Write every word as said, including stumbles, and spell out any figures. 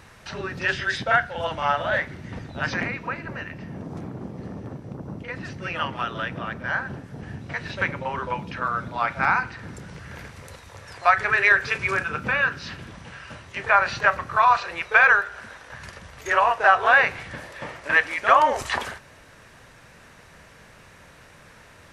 Totally disrespectful of my leg. And I said, hey, wait a minute. You can't just lean on my leg like that. You can't just make a motorboat turn like that. If I come in here and tip you into the fence, you've got to step across and you better get off that leg. And if you don't,